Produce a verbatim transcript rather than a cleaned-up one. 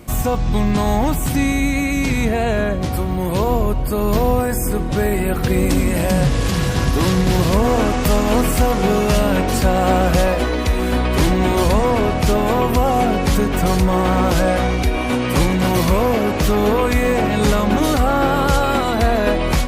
सपनों सी है तुम हो तो इस पे यकीन है, तुम हो तो सब अच्छा है, तुम हो तो वक्त थमा है, तुम हो तो ये लम्हा